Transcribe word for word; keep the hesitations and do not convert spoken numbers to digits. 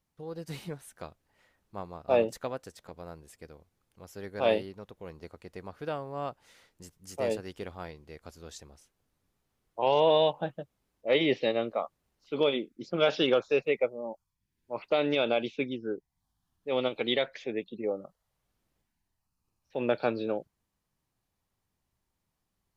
遠出と言いますか、まあまあ、あのはい。近場っちゃ近場なんですけど、まあ、それぐらはい。いのところに出かけて、まあ、普段は自、自転はい。車で行ける範囲で活動してます。ああ、はい。はい。いいですね。なんか、すごい忙しい学生生活の、まあ、負担にはなりすぎず、でもなんかリラックスできるような、そんな感じの